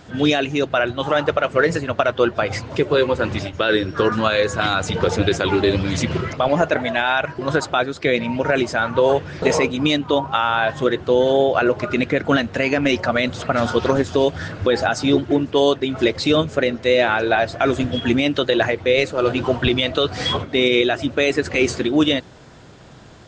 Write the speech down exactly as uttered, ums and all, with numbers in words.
muy álgido para no solamente para Florencia, sino para todo el país. ¿Qué podemos anticipar en torno a esa situación de salud del municipio? Vamos a terminar unos espacios que venimos realizando de seguimiento, a, sobre todo a lo que tiene que ver con la entrega de medicamentos. Para nosotros esto pues ha sido un punto de inflexión frente a, las, a los incumplimientos de las E P S o a los incumplimientos de las I P S que distribuyen.